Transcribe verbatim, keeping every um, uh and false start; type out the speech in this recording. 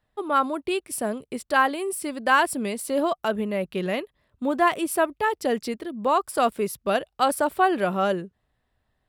ओ मामूट्टीक सङ्ग स्टालिन शिवदासमे सेहो अभिनय कयलनि मुदा ई सबटा चलचित्र बॉक्स ऑफिस पर असफल रहल।